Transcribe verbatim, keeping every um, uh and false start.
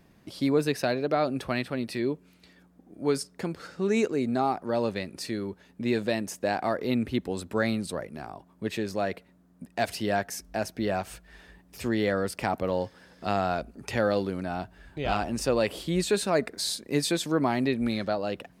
he was excited about in twenty twenty-two was completely not relevant to the events that are in people's brains right now, which is like F T X, S B F, Three Arrows Capital, uh, Terra Luna. Yeah. Uh, and so like, he's just like, it's just reminded me about like